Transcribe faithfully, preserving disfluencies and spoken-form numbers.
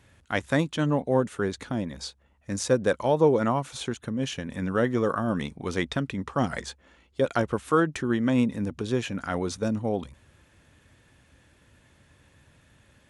I thanked General Ord for his kindness, and said that although an officer's commission in the regular army was a tempting prize, yet I preferred to remain in the position I was then holding.